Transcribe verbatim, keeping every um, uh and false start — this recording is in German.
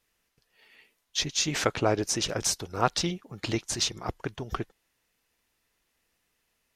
Chi-Chi verkleidet sich als Donati und legt sich im abgedunkelten